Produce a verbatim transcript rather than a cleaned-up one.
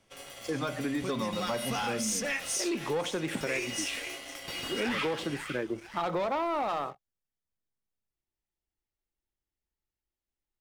Vocês não acreditam não, vai com o Fred. Ele gosta de Fred, bicho. Ele gosta de Fred. Agora...